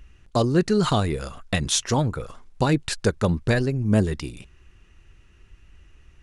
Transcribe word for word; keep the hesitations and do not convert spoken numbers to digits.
A little higher and stronger piped the compelling melody.